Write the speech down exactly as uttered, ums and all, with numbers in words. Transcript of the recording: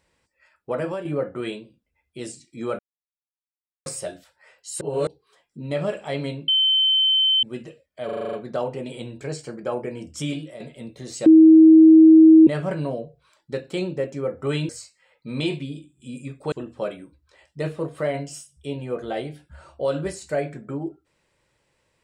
Whatever you are doing is yourself. So never, I mean, with uh, without any interest, without any zeal and enthusiasm. Never know the thing that you are doing may be equal for you. Therefore, friends, in your life, always try to do